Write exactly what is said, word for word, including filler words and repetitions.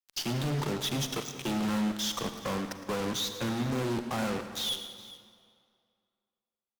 Kingdom consists of England, Scotland, Wales and Northern Isles.